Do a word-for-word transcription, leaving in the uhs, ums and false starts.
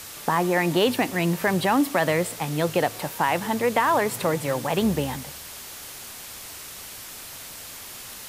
Buy your engagement ring from Jones Brothers and you'll get up to five hundred dollars towards your wedding band.